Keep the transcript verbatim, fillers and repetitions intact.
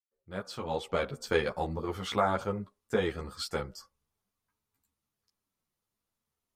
net zoals bij de twee andere verslagen, tegengestemd.